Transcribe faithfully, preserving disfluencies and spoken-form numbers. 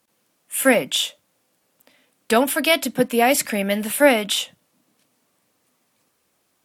Fridge. Don't forget to put the ice cream in the fridge.